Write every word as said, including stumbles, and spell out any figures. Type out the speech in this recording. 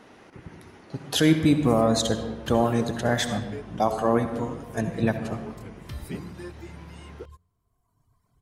The three people arrested: Tony the Trashman, Doctor Repo, and Electro.